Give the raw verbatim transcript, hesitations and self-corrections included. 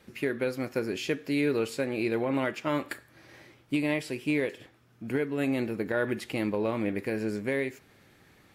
pure bismuth as it's shipped to you. They'll send you either one large hunk. You can actually hear it dribbling into the garbage can below me because it's very